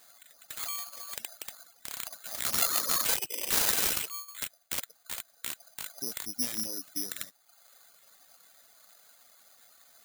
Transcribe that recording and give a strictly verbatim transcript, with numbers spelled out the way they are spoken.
Of course, there's no noise to be around.